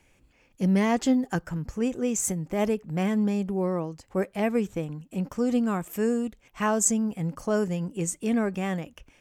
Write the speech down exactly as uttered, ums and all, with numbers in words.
Imagine a completely synthetic man-made world where everything, including our food, housing, and clothing, is inorganic,